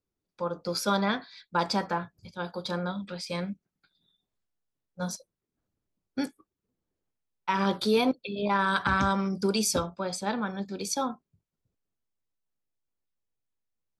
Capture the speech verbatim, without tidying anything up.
por tu zona. Bachata, estaba escuchando recién. No sé. Mm, ¿A quién? Eh, a, a, um, Turizo, ¿puede ser? Manuel Turizo.